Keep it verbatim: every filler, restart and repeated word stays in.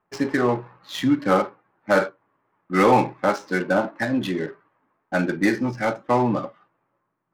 city of Ceuta had grown faster than Tangier, and the business had fallen off.